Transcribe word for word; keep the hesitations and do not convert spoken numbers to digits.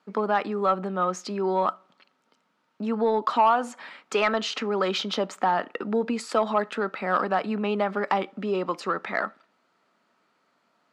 people that you love the most. You will you will cause damage to relationships that will be so hard to repair, or that you may never be able to repair.